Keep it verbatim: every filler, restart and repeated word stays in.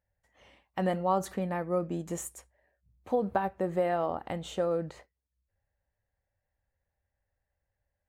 And then Wildscreen Nairobi just pulled back the veil and showed